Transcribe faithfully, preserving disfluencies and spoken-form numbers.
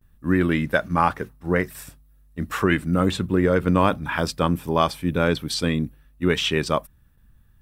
really that market breadth improved notably overnight and has done for the last few days. We've seen U S shares up